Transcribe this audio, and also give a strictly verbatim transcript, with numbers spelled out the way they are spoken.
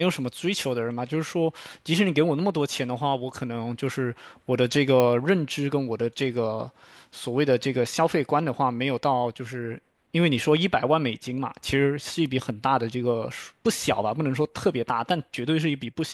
没有什么追求的人嘛，就是说，即使你给我那么多钱的话，我可能就是我的这个认知跟我的这个所谓的这个消费观的话，没有到就是因为你说一百万美金嘛，其实是一笔很大的这个不小吧，不能说特别大，但绝对是一笔不